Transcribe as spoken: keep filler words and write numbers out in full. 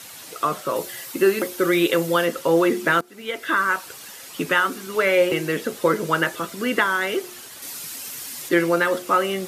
also, because he's three and one is always bound to be a cop. He found his way, and there's of course one that possibly dies. There's one that was probably in